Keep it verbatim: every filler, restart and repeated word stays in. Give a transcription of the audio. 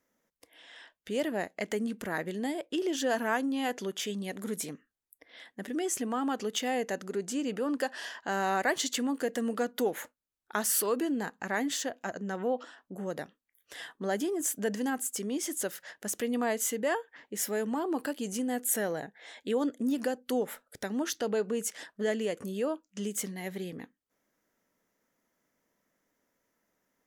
Первое – это неправильное или же раннее отлучение от груди. Например, если мама отлучает от груди ребенка э, раньше, чем он к этому готов, особенно раньше одного года. Младенец до двенадцати месяцев воспринимает себя и свою маму как единое целое, и он не готов к тому, чтобы быть вдали от нее длительное время.